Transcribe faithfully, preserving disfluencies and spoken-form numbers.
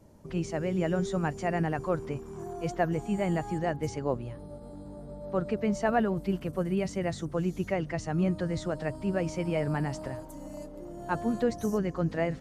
que Isabel y Alonso marcharan a la corte, establecida en la ciudad de Segovia. Porque pensaba lo útil que podría ser a su política el casamiento de su atractiva y seria hermanastra. A punto estuvo de contraer